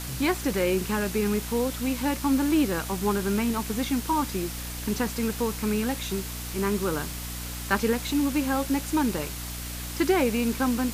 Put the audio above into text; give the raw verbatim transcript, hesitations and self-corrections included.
Yesterday in Caribbean Report, we heard from the leader of one of the main opposition parties contesting the forthcoming election in Anguilla. That election will be held next Monday. Today, the incumbent